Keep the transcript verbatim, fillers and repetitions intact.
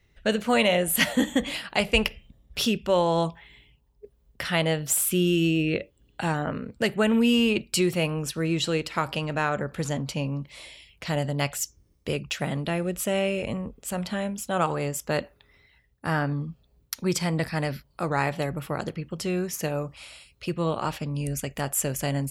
But the point is, I think people kind of see, um, like when we do things, we're usually talking about or presenting kind of the next big trend, I would say, and sometimes, not always, but um, we tend to kind of arrive there before other people do. So people often use like that's so